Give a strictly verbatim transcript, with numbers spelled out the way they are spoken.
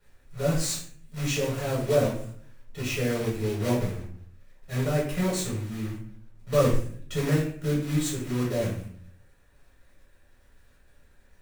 Thus you shall have wealth to share with your robber. And I counsel you both to make good use of your day,